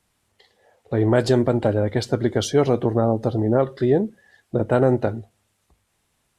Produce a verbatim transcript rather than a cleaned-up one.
La imatge en pantalla d'aquesta aplicació és retornada al terminal client de tant en tant.